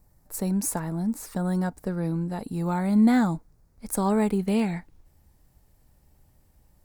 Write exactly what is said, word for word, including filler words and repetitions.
Same silence filling up the room that you are in now. It's already there.